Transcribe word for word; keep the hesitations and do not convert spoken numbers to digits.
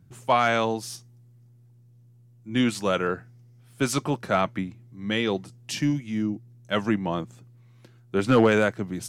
Files newsletter, physical copy, mailed to you every month. There's no way that could be